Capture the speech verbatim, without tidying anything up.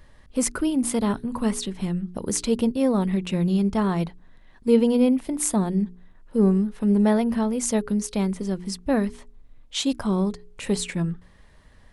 His queen set out in quest of him, but was taken ill on her journey and died, leaving an infant son, whom, from the melancholy circumstances of his birth, she called Tristram.